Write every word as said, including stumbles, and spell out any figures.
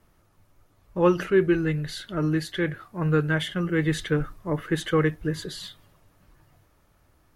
All three buildings are listed on the National Register of Historic Places.